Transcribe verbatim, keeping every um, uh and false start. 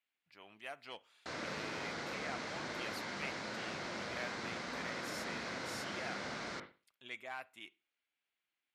un viaggio eh, che ha molti aspetti di grande interesse, sia legati